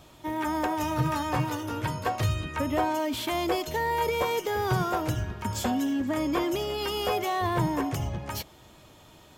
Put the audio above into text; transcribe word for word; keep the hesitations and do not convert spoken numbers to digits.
रोशन कर दो जीवन मेरा।